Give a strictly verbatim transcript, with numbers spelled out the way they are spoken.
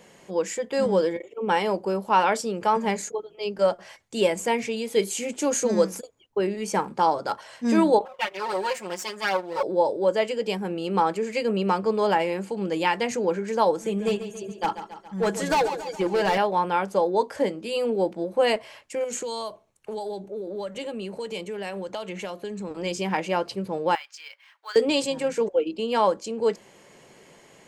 我是对我嗯的人生蛮有规划的，而且你刚才嗯说的那个点三十一岁，其实就是我嗯自己会预想到的，就是嗯我会感觉我为什么现在我我我在这个点很迷茫，就是这个迷茫更多来源于父母的压，但是我是知道我自己内心的，我知道我自己未来要往哪儿走，我肯定我不会就是说我我我我这个迷惑点就是来源于我到底是要遵从内心还是要听从外界，我的内心就是我一定要经过。